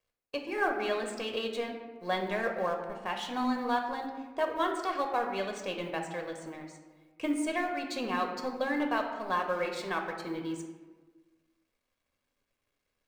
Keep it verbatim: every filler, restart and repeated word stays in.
If you're a real estate agent, lender, or professional in Loveland that wants to help our real estate investor listeners, consider reaching out to learn about collaboration opportunities